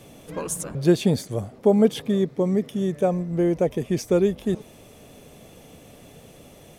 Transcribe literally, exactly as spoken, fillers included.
w Polsce? Dzieciństwo. Pomyczki, pomyki, tam były takie historyjki.